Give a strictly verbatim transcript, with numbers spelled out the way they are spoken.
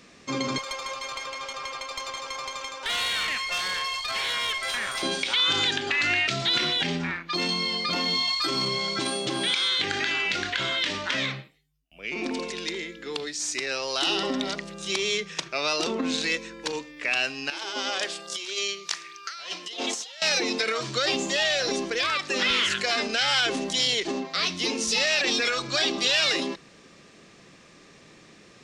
Мыли гуси лапки в луже у канавки. Один серый, другой белый спрятались в канавки. Один серый, другой белый.